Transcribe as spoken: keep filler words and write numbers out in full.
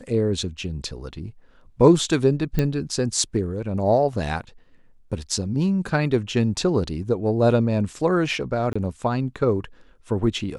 airs of gentility, boast of independence and spirit and all that, but it's a mean kind of gentility that will let a man flourish about in a fine coat for which he